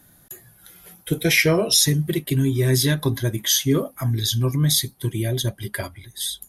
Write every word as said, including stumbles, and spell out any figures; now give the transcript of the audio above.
Tot això sempre que no hi haja contradicció amb les normes sectorials aplicables.